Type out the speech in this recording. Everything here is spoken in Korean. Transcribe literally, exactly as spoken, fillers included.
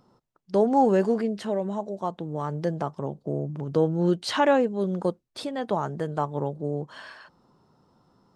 너무 외국인처럼 하고 가도 뭐 안 된다 그러고, 뭐 너무 차려입은 것 티내도 안 된다 그러고,